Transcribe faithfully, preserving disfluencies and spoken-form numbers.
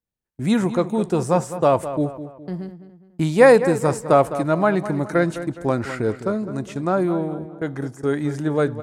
вижу какую-то заставку, и я этой заставки на маленьком экранчике планшета начинаю, как говорится, изливать